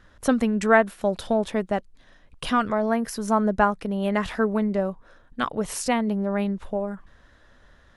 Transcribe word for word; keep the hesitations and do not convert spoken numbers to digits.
Something dreadful told her that Count Marlanx was on the balcony and at her window, notwithstanding the rain pour.